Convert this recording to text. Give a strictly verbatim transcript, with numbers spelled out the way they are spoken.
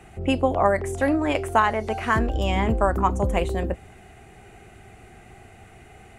People are extremely excited to come in for a consultation.